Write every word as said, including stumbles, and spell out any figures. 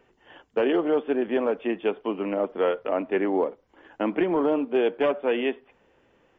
Dar eu vreau să revin la ceea ce a spus dumneavoastră anterior. În primul rând, piața este